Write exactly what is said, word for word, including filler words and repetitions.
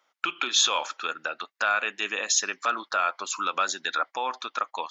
Tutto il software da adottare deve essere valutato sulla base del rapporto tra costo